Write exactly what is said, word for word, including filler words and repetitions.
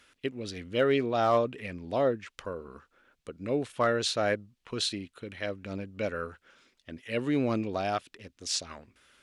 It was a very loud and large purr, but no fireside pussy could have done it better, and everyone laughed at the sound.